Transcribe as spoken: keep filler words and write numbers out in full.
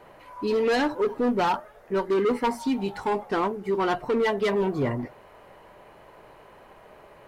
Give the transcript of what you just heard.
Il meurt au combat lors de l'offensive du Trentin durant la Première Guerre mondiale.